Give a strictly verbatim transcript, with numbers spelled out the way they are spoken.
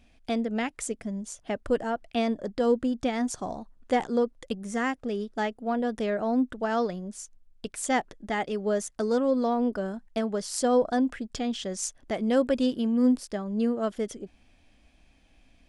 and the Mexicans had put up an adobe dance hall that looked exactly like one of their own dwellings, except that it was a little longer and was so unpretentious that nobody in Moonstone knew of it.